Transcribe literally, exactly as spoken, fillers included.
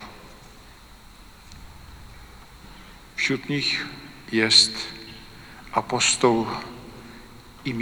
Wśród nich jest apostoł